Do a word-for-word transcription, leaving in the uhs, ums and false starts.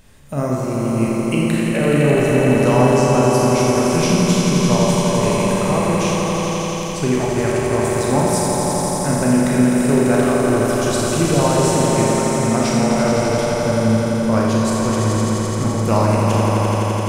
Uh, the ink area within the dot is not as much more efficient to draft a cartridge, so you only have to draft this once, and then you can fill that up with just a few dyes and get much more elegant than by just putting no dye into it.